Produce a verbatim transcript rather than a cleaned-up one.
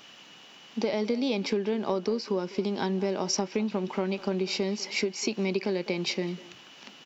The elderly and children or those who are feeling unwell or suffering from chronic conditions should seek medical attention.